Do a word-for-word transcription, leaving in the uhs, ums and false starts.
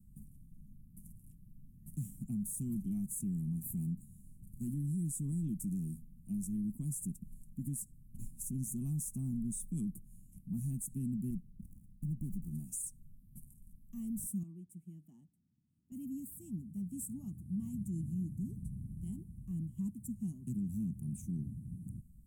I'm so glad, Sarah, my friend, that you're here so early today, as I requested, because since the last time we spoke, my head's been a bit, in a bit of a mess. I'm sorry to hear that, but if you think that this walk might do you good, then I'm happy to help. It'll help, I'm sure.